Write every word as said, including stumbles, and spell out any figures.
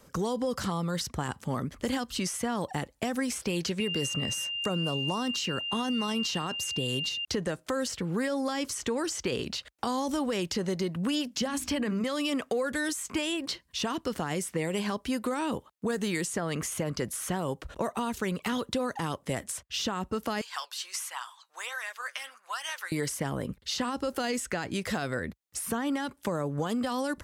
global commerce platform that helps you sell at every stage of your business. From the launch your online shop stage to the first real-life store stage, all the way to the did we just hit a million orders stage. Shopify's there to help you grow. Whether you're selling scented soap or offering outdoor outfits, Shopify helps you sell. Wherever and whatever you're selling, Shopify's got you covered. Sign up for a one dollar per